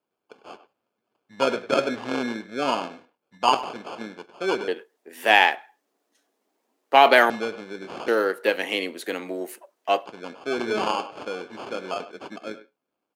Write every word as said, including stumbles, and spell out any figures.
but it doesn't mean, one, boxing seems asserted that Bob Arum wasn't sure if Devin Haney was going to move up to the podium. So he said, like, it's not,